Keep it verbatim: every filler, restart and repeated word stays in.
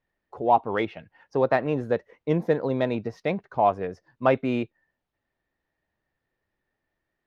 cooperation. So what that means is that infinitely many distinct causes might be